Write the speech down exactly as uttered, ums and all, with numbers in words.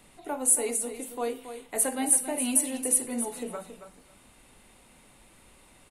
para vocês do que foi essa grande experiência de ter sido em Nufba.